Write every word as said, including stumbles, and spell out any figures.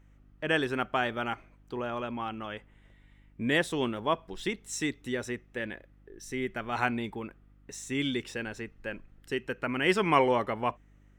edellisenä päivänä tulee olemaan noi Nesun vappusitsit ja sitten siitä vähän niin kuin silliksenä sitten, sitten tämmönen isomman luokan vappu.